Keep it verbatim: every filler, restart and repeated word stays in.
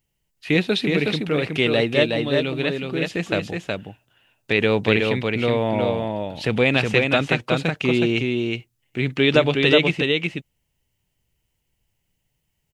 Sí, eso sí, Sí, por eso sí, por ejemplo, es que ejemplo, la es que idea la como idea de los como de los gráficos es gráficos esa, es po. esa, po. Pero, por Pero, por ejemplo, ejemplo, se pueden se hacer pueden tantas hacer cosas tantas cosas que, que, por ejemplo, yo te por ejemplo, yo te apostaría que si apostaría que si